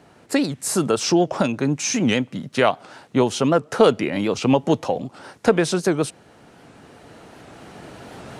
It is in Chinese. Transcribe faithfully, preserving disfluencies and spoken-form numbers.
这一次的纾困跟去年比较有什么特点，有什么不同？特别是这个